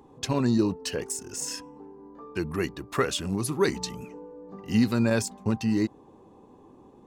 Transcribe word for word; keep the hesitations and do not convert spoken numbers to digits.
Antonio, Texas. The Great Depression was raging, even as twenty-eight